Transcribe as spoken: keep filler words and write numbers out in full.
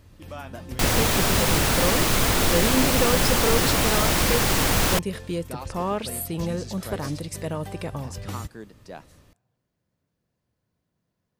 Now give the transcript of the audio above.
Der Individual Psychologische Beratung und ich biete Paar-, Single- und Veränderungsberatungen an.